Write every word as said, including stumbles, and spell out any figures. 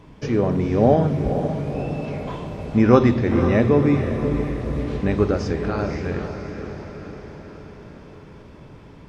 ni on, ni roditelji njegovi, nego da se kaže